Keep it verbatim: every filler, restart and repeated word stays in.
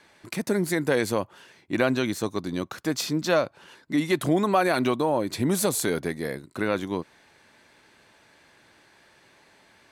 캐터링 센터에서 일한 적이 있었거든요. 그때 진짜 이게 돈은 많이 안 줘도 재밌었어요, 되게. 그래가지고